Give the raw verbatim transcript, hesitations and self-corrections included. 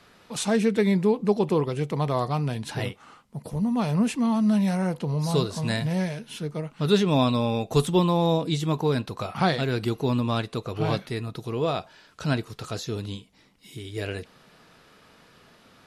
最終的に ど, どこ通るかちょっとまだ分かんないんですけど、はい、この前江ノ島あんなにやられると思わなかった。そうですね。それから、まあ、どうしてもあの小坪の飯島公園とか、はい、あるいは漁港の周りとか防波堤のところはかなりこう高潮にやられ